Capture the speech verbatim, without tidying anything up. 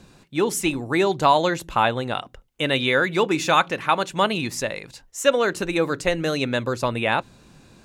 You'll see real dollars piling up. In a year, you'll be shocked at how much money you saved. Similar to the over ten million members on the app,